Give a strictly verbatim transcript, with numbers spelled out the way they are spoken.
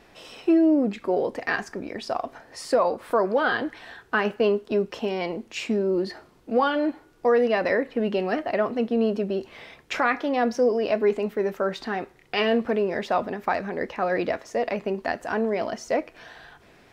huge goal to ask of yourself. So for one, I think you can choose one or the other to begin with. I don't think you need to be tracking absolutely everything for the first time and putting yourself in a five hundred calorie deficit. I think that's unrealistic.